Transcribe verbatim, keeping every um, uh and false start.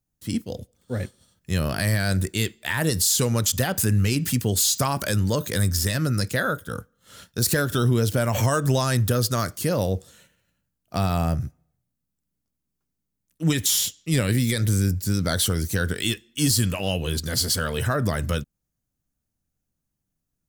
people. Right. You know, and it added so much depth and made people stop and look and examine the character. This character who has been a hard line does not kill. Um, which, you know, if you get into the, to the backstory of the character, it isn't always necessarily hardline, but